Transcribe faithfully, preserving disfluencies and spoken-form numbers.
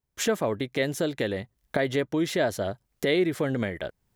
खुबश्या फावटीं कॅन्सल केलें, काय जे पयशे आसा, तेय रिफंड मेळटात.